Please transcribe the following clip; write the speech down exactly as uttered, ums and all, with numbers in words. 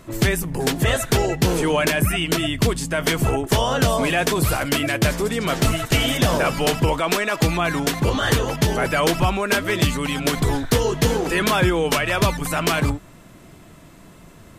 Facebook, Facebook. If you wanna see me, coach tavevo. Follow. Mila to samina taturi mapitilo. Tapopoka mwena kumalu. Kumalu. Kata upa mona veni juri mutu. Tema yo varia bapusa maru.